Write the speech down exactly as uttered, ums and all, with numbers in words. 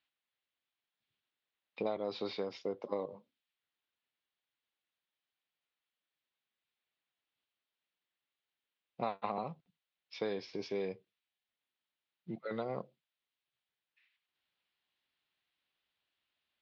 Claro, asociaste todo. Ajá. Sí, sí, sí. Bueno,